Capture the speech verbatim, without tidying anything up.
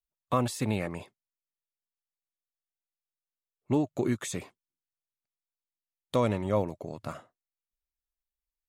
Anssi Niemi. Luukku yksi. Toinen joulukuuta.